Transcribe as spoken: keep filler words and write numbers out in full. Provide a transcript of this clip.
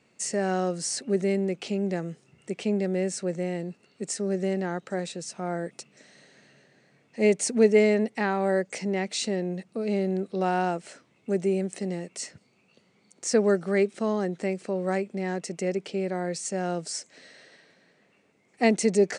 ourselves within the kingdom. The kingdom is within. It's within our precious heart. It's within our connection in love with the infinite. So we're grateful and thankful right now to dedicate ourselves and to declare